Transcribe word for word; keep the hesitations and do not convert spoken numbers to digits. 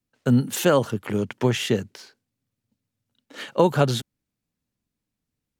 een felgekleurd pochet. Ook hadden ze